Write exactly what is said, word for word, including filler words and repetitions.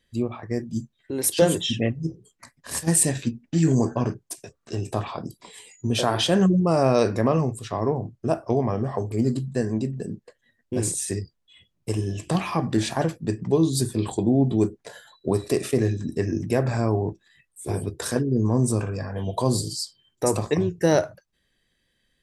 دي والحاجات دي. شفت الاسبانيش. بنات خسفت بيهم الارض الطرحه دي، مش اه. عشان هما جمالهم في شعرهم، لا، هو ملامحهم جميله جدا جدا، مم. بس الطرحه مش عارف بتبظ في الخدود وت... وتقفل ال- الجبهه و... مم. فبتخلي المنظر يعني مقزز. طب استغفر انت